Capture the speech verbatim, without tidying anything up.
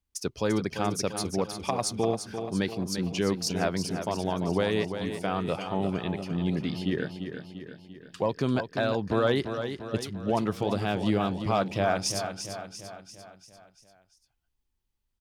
to play with the concepts of what's possible, while making some jokes and having some fun along the way. You found a home and a community here. Welcome, L. Bright. It's wonderful to have you on the podcast.